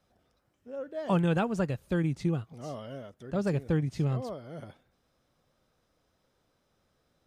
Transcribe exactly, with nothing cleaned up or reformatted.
The other day. Oh, no, that was like a thirty-two ounce. Oh, yeah. thirty-two. That was like a thirty-two ounce. Oh, yeah.